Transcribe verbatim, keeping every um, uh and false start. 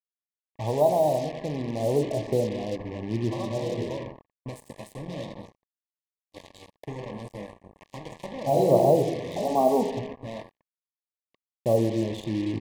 هو انا ممكن اقول اسامي عادي يعني يجي في خلاص دماغي. والله، بس اسامي يعني كورة مثلا، حاجة حاجة ايوه ايوه حاجه معروفه. آه، طيب ماشي.